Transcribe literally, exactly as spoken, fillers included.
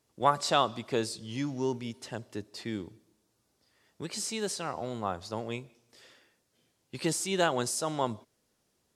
Watch out, because you will be tempted too. We can see this in our own lives, don't we? You can see that when someone